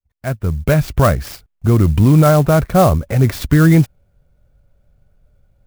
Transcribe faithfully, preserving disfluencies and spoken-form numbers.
at the best price. Go to Blue Nile dot com and experience